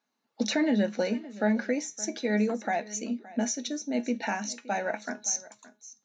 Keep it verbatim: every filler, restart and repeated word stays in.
Alternatively, for increased security or privacy, messages may be passed by reference.